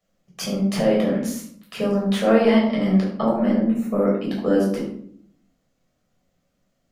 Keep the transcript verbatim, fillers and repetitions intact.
Teen Titans, Killing Troya, and Omen, for it was the